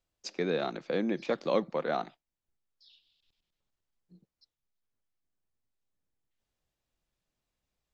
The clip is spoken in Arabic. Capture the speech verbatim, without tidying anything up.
كده يعني، فاهمني، بشكل اكبر يعني.